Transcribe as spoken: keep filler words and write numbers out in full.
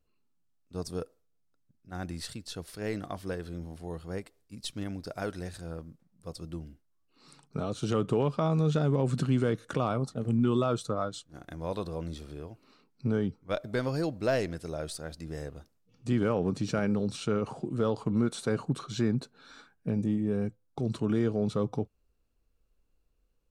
dat we na die schizofrene aflevering van vorige week iets meer moeten uitleggen wat we doen. Nou, als we zo doorgaan, dan zijn we over drie weken klaar. Want we hebben nul luisteraars. Ja, en we hadden er al niet zoveel. Nee. Maar ik ben wel heel blij met de luisteraars die we hebben. Die wel, want die zijn ons uh, go- wel gemutst en goed gezind. En die uh, controleren ons ook op